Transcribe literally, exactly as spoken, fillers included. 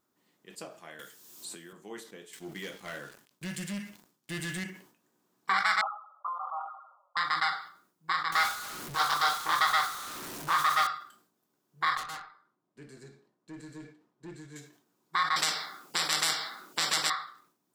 it's up higher, so your voice pitch will be up higher.